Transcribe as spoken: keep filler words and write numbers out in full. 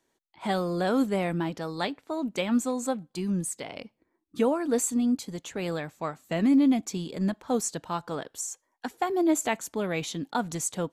Hello there, my delightful damsels of doomsday. You're listening to the trailer for Femininity in the Post-Apocalypse, a feminist exploration of dystopia